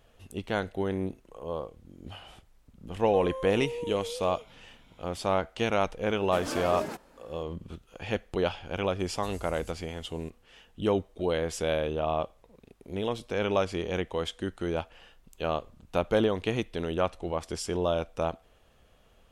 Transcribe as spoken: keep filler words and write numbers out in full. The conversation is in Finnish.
ikään kuin äh, roolipeli, jossa äh, sä keräät erilaisia äh, heppuja, erilaisia sankareita siihen sun joukkueeseen ja niillä on sitten erilaisia erikoiskykyjä ja tämä peli on kehittynyt jatkuvasti sillä, että